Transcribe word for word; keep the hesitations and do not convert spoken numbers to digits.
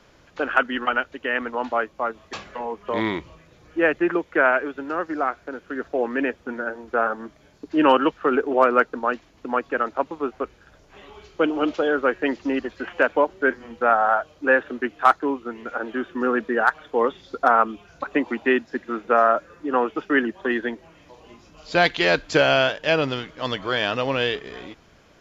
than had we run out the game and won by five or six goals. So, mm. yeah, it did look, uh, it was a nervy last kind of three or four minutes, and, and um, you know, it looked for a little while like they might, they might get on top of us, but when, when players, I think, needed to step up and uh, lay some big tackles and, and do some really big acts for us, um, I think we did, because, uh, you know, it was just really pleasing. Zach, Ed, uh, Ed on the on the ground, I want to